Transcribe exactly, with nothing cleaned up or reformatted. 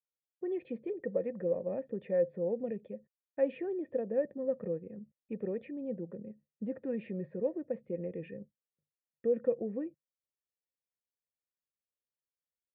У них частенько болит голова, случаются обмороки, а еще они страдают малокровием и прочими недугами, диктующими суровый постельный режим. Только, увы,